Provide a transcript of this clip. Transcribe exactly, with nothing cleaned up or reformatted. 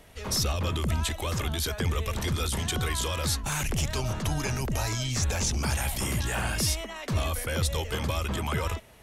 Sábado, vinte e quatro de setembro, a partir das vinte e três horas, Arquitontura no País das Maravilhas. A festa open bar de maior